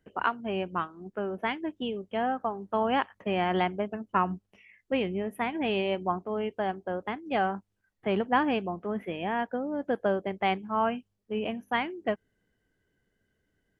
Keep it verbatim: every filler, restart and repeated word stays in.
của ông thì bận từ sáng tới chiều, chứ còn tôi á thì à, làm bên văn phòng. Ví dụ như sáng thì bọn tôi làm từ tám giờ, thì lúc đó thì bọn tôi sẽ cứ từ từ tèn tèn thôi, đi ăn sáng.